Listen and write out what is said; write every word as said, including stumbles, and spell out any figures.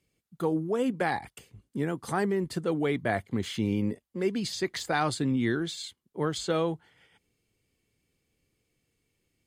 go way back, you know, climb into the Wayback Machine, maybe six thousand years or so.